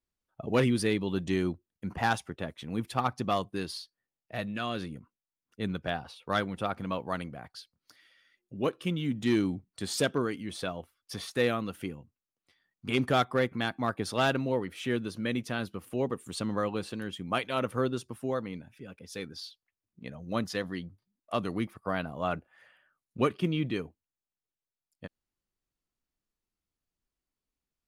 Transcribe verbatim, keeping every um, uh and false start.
uh, what he was able to do in pass protection. We've talked about this ad nauseum in the past, right? When we're talking about running backs. What can you do to separate yourself to stay on the field? Gamecock great Mac Marcus Lattimore. We've shared this many times before, but for some of our listeners who might not have heard this before, I mean, I feel like I say this, you know, once every other week for crying out loud. What can you do?